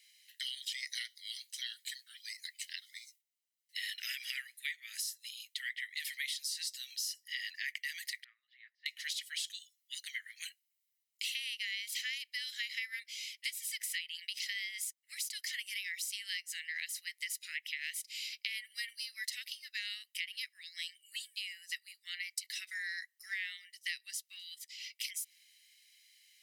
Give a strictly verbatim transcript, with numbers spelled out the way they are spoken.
Technology at Montclair Kimberly Academy. And I'm Hiram Cuevas, the Director of Information Systems and Academic Technology at Saint Christopher School. Welcome, everyone. Hey, guys. Hi, Bill. Hi, Hiram. This is exciting because we're still kind of getting our sea legs under us with this podcast. And when we were talking about getting it rolling, we knew that we wanted to cover ground that was both cons-